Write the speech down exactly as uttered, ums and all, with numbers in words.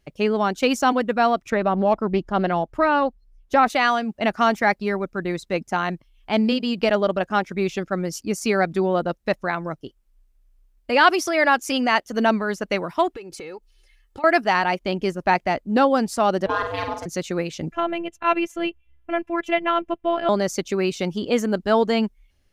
K'Lavon Chaisson would develop. Trayvon Walker become an all-pro. Josh Allen in a contract year would produce big time. And maybe you'd get a little bit of contribution from Yasir Abdullah, the fifth-round rookie. They obviously are not seeing that to the numbers that they were hoping to. Part of that, I think, is the fact that no one saw the Devon Hamilton situation coming. It's obviously an unfortunate non-football illness situation. He is in the building.